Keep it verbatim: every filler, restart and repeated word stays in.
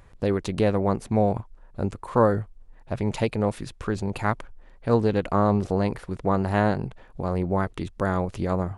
They were together once more, and the Crow, having taken off his prison cap, held it at arm's length with one hand, while he wiped his brow with the other.